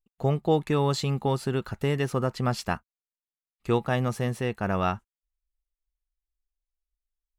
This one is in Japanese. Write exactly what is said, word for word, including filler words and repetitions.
金光教を信仰する家庭で育ちました。教会の先生からは、